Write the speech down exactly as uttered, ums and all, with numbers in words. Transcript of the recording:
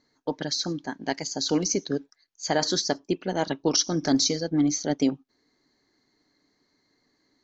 o presumpte d'aquesta sol·licitud serà susceptible de recurs contenciós administratiu.